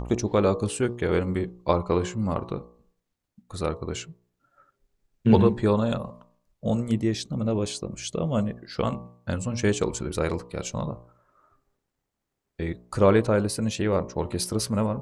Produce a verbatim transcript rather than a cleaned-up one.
Türk'le çok alakası yok ya. Benim bir arkadaşım vardı. Kız arkadaşım. Hı O da hı. piyanoya on yedi yaşında mı ne başlamıştı ama hani şu an en son şeye çalışıyordu. Biz ayrıldık gerçi ona da. E, kraliyet ailesinin şeyi varmış. Orkestrası mı ne var?